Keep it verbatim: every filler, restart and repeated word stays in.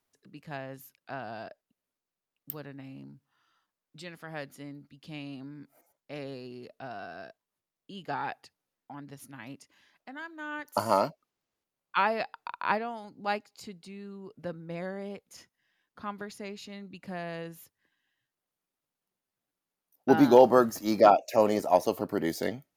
because uh, what a name, Jennifer Hudson became a uh, EGOT on this night, and I'm not. Uh huh. I I don't like to do the merit conversation because Whoopi um, Goldberg's EGOT Tony is also for producing.